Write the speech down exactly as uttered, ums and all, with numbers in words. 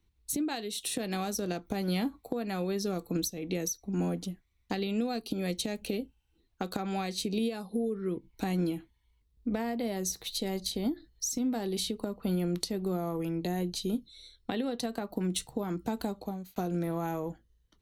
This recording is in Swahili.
Simba alishtushwa na wazo la panya kuwa na uwezo wa kumsaidia siku moja. Aliinua kinywa chake, akamwachilia huru panya. Baada ya siku chache, Simba alishikwa kwenye mtego wa wawindaji waliotaka kumchukua mpaka kwa mfalme wao.